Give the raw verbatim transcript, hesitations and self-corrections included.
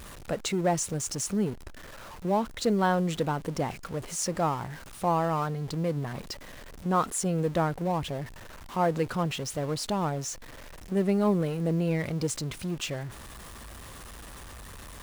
but too restless to sleep, walked and lounged about the deck with his cigar, far on into midnight, not seeing the dark water, hardly conscious there were stars, living only in the near and distant future.